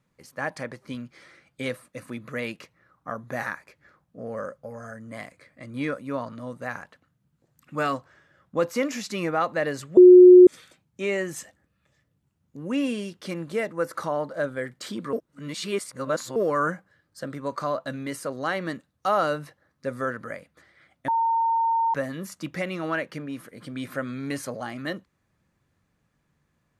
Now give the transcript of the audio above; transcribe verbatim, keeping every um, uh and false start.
It's that type of thing if if we break our back or or our neck. And you you all know that. Well, what's interesting about that as well is we can get what's called a vertebral initiation, or some people call it a misalignment of the vertebrae. And what happens, depending on what it can be, it can be from misalignment